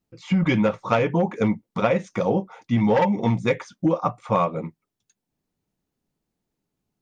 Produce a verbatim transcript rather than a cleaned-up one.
Züge nach Freiburg im Breisgau, die morgen um sechs Uhr abfahren?